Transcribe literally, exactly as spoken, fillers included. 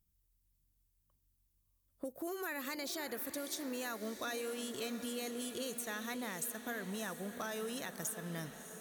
Hukumar Hana Sha da Fataucin Miyagun Ƙwayoyi N D L E A ta hana safarar miyagun ƙwayoyi a ƙasar nan.